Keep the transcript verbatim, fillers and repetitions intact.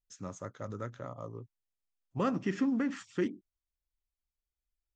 Na sacada da casa. Mano, que filme bem feito.